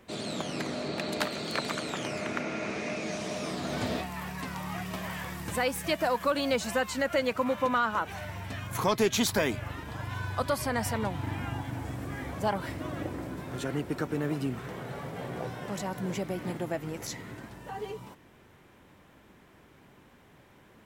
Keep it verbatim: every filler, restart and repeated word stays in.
Zajistěte okolí, než začnete někomu pomáhat. Vchod je čistý. O to se ne se mnou. Za roh. Žádný pick-upy nevidím. Pořád může být někdo vevnitř.